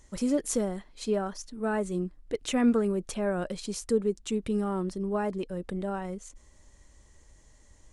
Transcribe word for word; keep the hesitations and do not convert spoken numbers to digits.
"What is it, sir?" she asked, rising, but trembling with terror as she stood with drooping arms and widely opened eyes.